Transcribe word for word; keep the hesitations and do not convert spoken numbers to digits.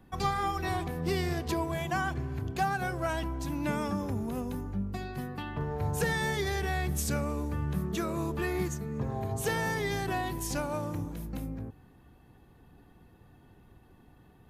I wanna hear Joanna, got a right to know. Say it ain't so, Joe, please. Say it ain't so.